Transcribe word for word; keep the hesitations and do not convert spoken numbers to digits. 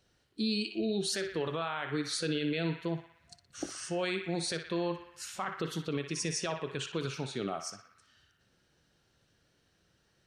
E o setor da água e do saneamento foi um setor, de facto, absolutamente essencial para que as coisas funcionassem.